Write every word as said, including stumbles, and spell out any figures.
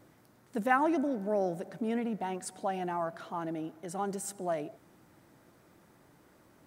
The valuable role that community banks play in our economy is on display